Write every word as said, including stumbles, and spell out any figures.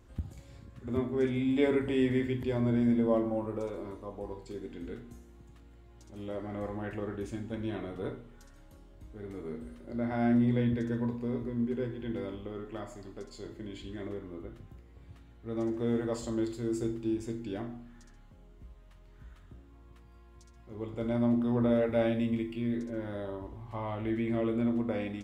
ഇവിടെ നമുക്ക് വലിയൊരു ടി വി ഫിറ്റ് ചെയ്യാവുന്ന രീതിയിൽ വാൾ മൗണ്ടഡ് കബോർഡൊക്കെ ചെയ്തിട്ടുണ്ട്. നല്ല മനോഹരമായിട്ടുള്ളൊരു ഡിസൈൻ തന്നെയാണിത് വരുന്നത്. നല്ല ഹാങ്ങിങ് ലൈറ്റൊക്കെ കൊടുത്ത് ഗംഭീരമാക്കിയിട്ടുണ്ട്. നല്ലൊരു ക്ലാസിക്കൽ ടച്ച് ഫിനിഷിംഗ് ആണ് വരുന്നത്. ഇവിടെ നമുക്ക് ഒരു കസ്റ്റമൈസ്ഡ് സെറ്റ് സെറ്റ് ചെയ്യാം. അതുപോലെ തന്നെ നമുക്ക് ഇവിടെ ഡൈനിങ്ങിലേക്ക് ഹാ ലിവിങ് ഹാളിൽ നിന്ന് നമുക്ക് ഡൈനിങ്